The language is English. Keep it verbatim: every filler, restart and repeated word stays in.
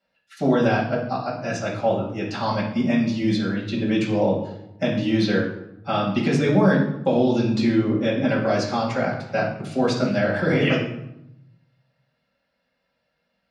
for that, uh, as I called it, the atomic, the end user, each individual end user, um, because they weren't beholden to an enterprise contract that would force them there, right? Yeah.